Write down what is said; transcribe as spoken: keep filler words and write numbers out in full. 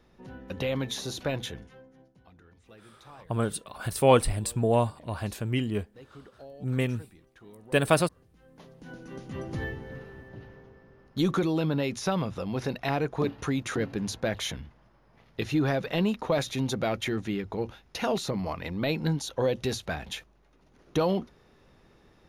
A damaged suspension. Om hans forhold til hans mor og hans familie. Men den er faktisk også... You could eliminate some of them with an adequate pre-trip inspection. If you have any questions about your vehicle, tell someone in maintenance or at dispatch. Don't